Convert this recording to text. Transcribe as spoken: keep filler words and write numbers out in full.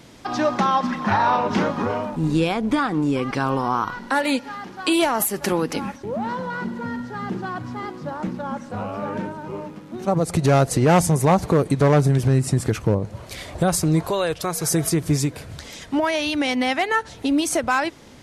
Jedan je Galois. Ali i ja se trudim. Šabatski đaci, ja sam Zlatko i dolazim iz medicinske škole. Ja sam Nikola, član sam sekcije fizike. Moje ime je Nevena i mi se bavimo